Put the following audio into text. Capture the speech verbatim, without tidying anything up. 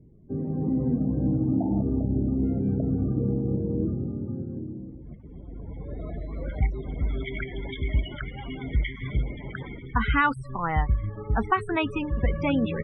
A house fire. A fascinating but dangerous